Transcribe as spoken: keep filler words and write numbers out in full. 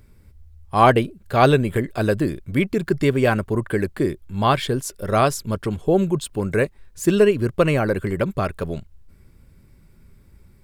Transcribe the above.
ஆடை, காலணிகள் அல்லது வீட்டிற்குத் தேவையான பொருட்களுக்கு மார்ஷல்ஸ், ராஸ் மற்றும் ஹோம்குட்ஸ் போன்ற சில்லறை விற்பனையாளர்களிடம் பார்க்கவும்.